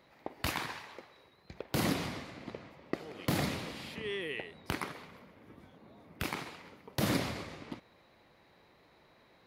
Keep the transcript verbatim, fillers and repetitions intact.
Holy shit.